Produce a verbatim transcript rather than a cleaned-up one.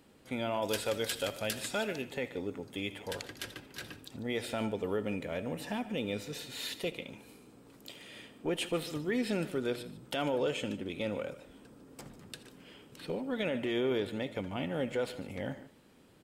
working on all this other stuff, I decided to take a little detour and reassemble the ribbon guide. And what's happening is this is sticking, which was the reason for this demolition to begin with. So what we're going to do is make a minor adjustment here.